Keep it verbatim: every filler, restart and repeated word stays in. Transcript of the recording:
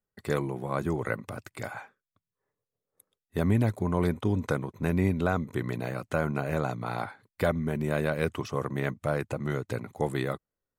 kelluvaa juurenpätkää. Ja minä kun olin tuntenut ne niin lämpiminä ja täynnä elämää, kämmeniä ja etusormien päitä myöten kovia,